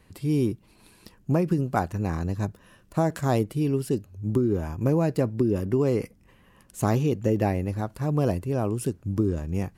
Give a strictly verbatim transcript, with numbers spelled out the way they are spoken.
ที่ไม่พึงปรารถนานะครับถ้าใครที่รู้สึกเบื่อไม่ว่าจะเบื่อด้วยสาเหตุใดๆนะครับถ้าเมื่อไหร่ที่เรารู้สึกเบื่อเนี่ย